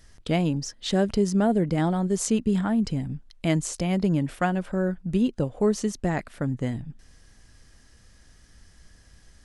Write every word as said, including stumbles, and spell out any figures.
James shoved his mother down on the seat behind him and, standing in front of her, beat the horses back from them.